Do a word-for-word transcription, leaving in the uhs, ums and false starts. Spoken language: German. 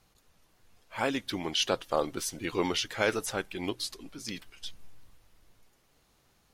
Heiligtum und Stadt waren bis in die römische Kaiserzeit genutzt und besiedelt.